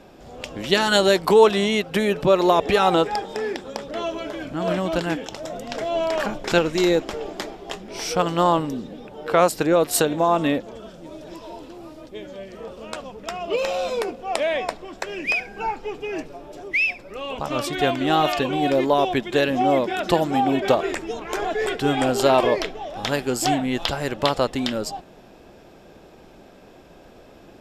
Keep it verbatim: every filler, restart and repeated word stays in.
Vjen edhe goli i dytë për Llapianët. Në minutën e katërdhjetë shënon Kastriot Selmani. Parasitja mjaft e mire Llapit deri në këto minuta. dy me zero dhe gëzimi i Tahir Batatinës.